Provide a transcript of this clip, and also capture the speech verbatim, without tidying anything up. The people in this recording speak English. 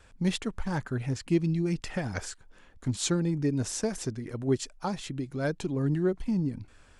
Mister Packard has given you a task concerning the necessity of which I should be glad to learn your opinion.